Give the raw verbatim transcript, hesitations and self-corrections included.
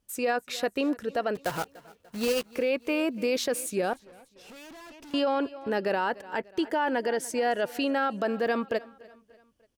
स्य क्षतिं कृतवन्तः, ये क्रेते देशस्य हेराक्लियोन् नगरात् अट्टिका नगरस्य रफीना बन्दरं प्रति